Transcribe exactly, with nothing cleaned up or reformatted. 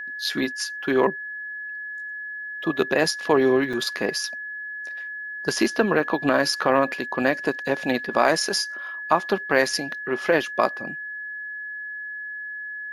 suits to your to the best for your use case. The system recognizes currently connected F N I devices after pressing refresh button.